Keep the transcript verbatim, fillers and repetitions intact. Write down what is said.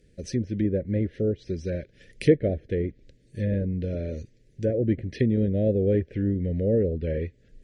It seems to be that May first is that kickoff date, and uh, that will be continuing all the way through Memorial Day.